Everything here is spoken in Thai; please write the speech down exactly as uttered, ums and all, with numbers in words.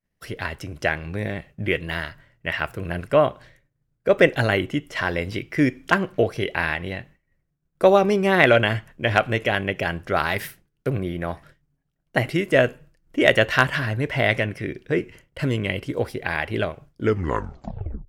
โอเคอาจริงจังเมื่อเดือนหน้านะครับตรงนั้นก็ก็เป็นอะไรที่ challenge คือตั้ง โอ เค อาร์ เนี่ยก็ว่าไม่ง่ายแล้วนะนะครับในการในการ drive ตรงนี้เนาะแต่ที่จะที่อาจจะท้าทายไม่แพ้กันคือเฮ้ยทำยังไงที่ โอ เค อาร์ ที่เราเริ่มรัน